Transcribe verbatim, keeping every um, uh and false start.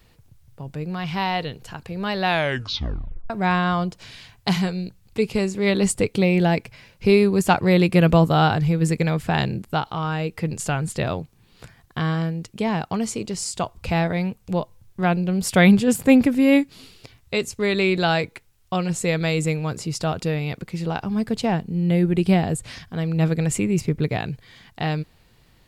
bobbing my head and tapping my legs around, um, because realistically, like, who was that really going to bother and who was it going to offend that I couldn't stand still? And yeah, honestly, just stop caring what random strangers think of you. It's really, like, honestly amazing once you start doing it, because you're like, oh my god, yeah, nobody cares and I'm never going to see these people again. Um,